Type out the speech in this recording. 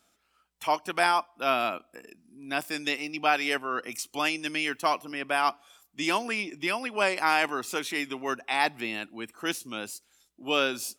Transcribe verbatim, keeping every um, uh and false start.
talked about, uh, nothing that anybody ever explained to me or talked to me about. The only the only way I ever associated the word Advent with Christmas was